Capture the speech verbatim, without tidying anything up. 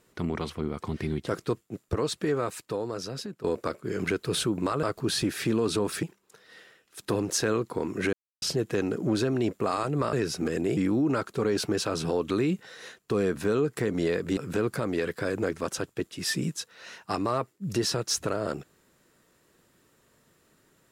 tomu rozvoju a kontinuite. Tak to prospieva v tom, a zase to opakujem, že to sú malé akúsi filozofy v tom celkom, že vlastne ten územný plán má zmeny, na ktorej sme sa zhodli, to je veľké mier, veľká mierka, jednak dvadsaťpäť tisíc a má desať strán.